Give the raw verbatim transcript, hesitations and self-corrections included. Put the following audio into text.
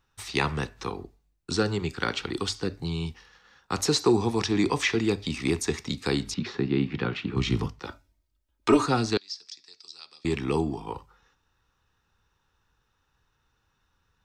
Fiametou. Za nimi kráčeli ostatní a cestou hovořili o všelijakých věcech týkajících se jejich dalšího života. Procházeli se při této zábavě dlouho.